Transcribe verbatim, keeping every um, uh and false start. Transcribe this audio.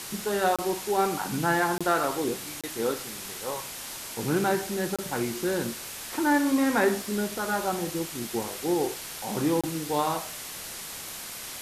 있어야 하고 또한 만나야 한다라고 여기게 되어지는데요. 오늘 말씀에서 다윗은 하나님의 말씀을 따라감에도 불구하고 어려움과